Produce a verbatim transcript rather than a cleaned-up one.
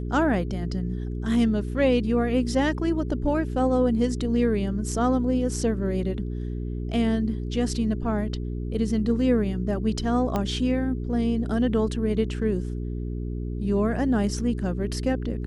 All right, Danton. I am afraid you are exactly what the poor fellow in his delirium solemnly asseverated. And, jesting apart, it is in delirium that we tell our sheer, plain, unadulterated truth. You're a nicely covered skeptic.